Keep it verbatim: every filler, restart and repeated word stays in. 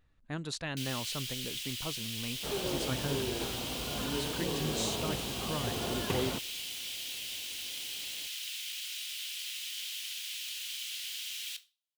I understand now something that's been puzzling me since I heard it. It was Creighton's stifled cry.